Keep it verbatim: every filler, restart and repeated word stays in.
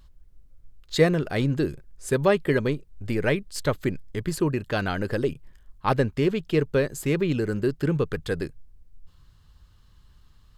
Channel ஐந்து செவ்வாய்க்கிழமை the right ஸ்டஃப்பின் எபிசோடிற்கான அணுகலை அதன் தேவைக்கேற்ப சேவையிலிருந்து திரும்பப் பெற்றது.